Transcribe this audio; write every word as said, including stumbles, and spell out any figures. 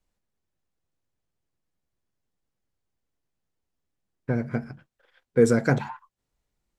Te sacan.